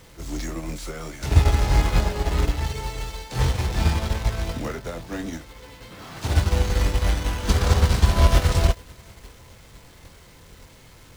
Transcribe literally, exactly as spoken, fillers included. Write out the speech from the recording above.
But with your own failure. Where did that bring you?